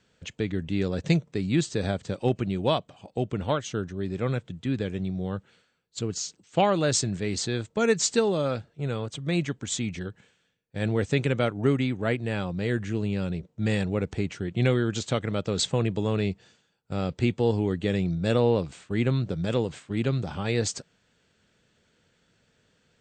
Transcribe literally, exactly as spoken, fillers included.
much bigger deal. I think they used to have to open you up, open heart surgery. They don't have to do that anymore. So it's far less invasive, but it's still a, you know, it's a major procedure. And we're thinking about Rudy right now, Mayor Giuliani. Man, what a patriot. You know, we were just talking about those phony baloney uh, people who are getting Medal of Freedom, the Medal of Freedom, the highest